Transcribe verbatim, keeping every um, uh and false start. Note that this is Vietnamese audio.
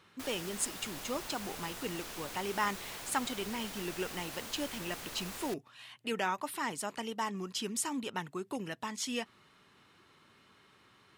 về nhân sự chủ chốt trong bộ máy quyền lực của Taliban, song cho đến nay thì lực lượng này vẫn chưa thành lập được chính phủ. Điều đó có phải do Taliban muốn chiếm xong địa bàn cuối cùng là Panjshir